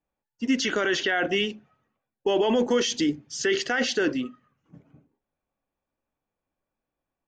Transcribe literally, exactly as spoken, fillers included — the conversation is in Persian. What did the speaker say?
دیدی چی کارش کردی؟ بابامو کشتی، سکتش دادی.